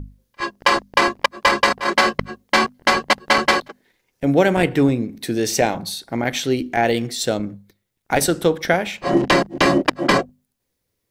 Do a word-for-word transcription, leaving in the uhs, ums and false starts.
And what am I doing to the sounds? I'm actually adding some isotope trash.